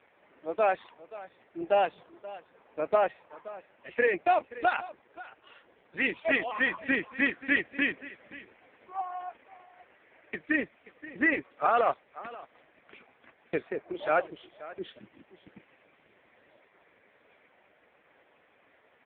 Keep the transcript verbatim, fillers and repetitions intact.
ثلاثة عشر ثمانية عشر ثلاثة عشر عشرين طب لا زيد زيد زيد زيد زيد زيد زيد زيد زيد هلا سير سير مش عاد مش مش